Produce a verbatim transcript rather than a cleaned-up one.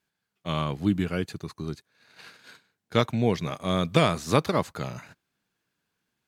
выбирайте, так сказать, как можно. Да, затравка.